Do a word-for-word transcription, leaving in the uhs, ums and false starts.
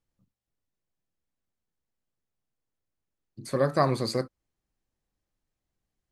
اتفرجت على مسلسلات.